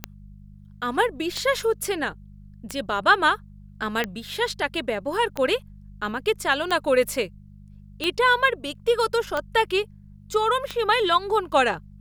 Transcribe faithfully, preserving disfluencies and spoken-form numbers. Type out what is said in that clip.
আমার বিশ্বাস হচ্ছে না যে বাবা মা আমার বিশ্বাসটাকে ব্যবহার করে আমাকে চালনা করেছে। এটা আমার ব্যক্তিগত সত্ত্বাকে চরম সীমায় লঙ্ঘন করা।